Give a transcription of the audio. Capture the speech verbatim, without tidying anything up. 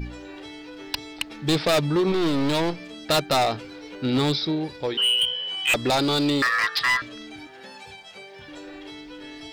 Bifa blumi nyo tata nosu oy. Blano ni